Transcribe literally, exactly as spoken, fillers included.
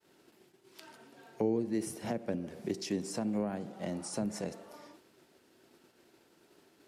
All this happened between sunrise and sunset.